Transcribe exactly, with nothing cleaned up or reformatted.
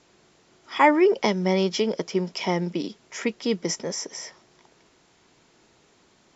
hiring and managing a team can be tricky business